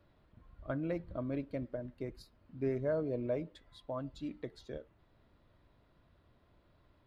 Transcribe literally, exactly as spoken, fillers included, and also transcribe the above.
Unlike American pancakes, they have a light, spongy texture.